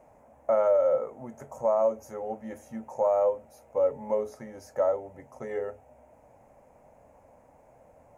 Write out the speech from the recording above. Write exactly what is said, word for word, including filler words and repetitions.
Uh, with the clouds, there will be a few clouds, but mostly the sky will be clear.